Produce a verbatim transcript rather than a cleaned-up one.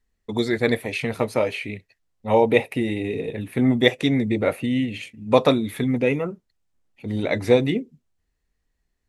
وجزء تاني في عشرين خمسة وعشرين. هو بيحكي، الفيلم بيحكي إن بيبقى فيه ش- بطل الفيلم دايما في الأجزاء دي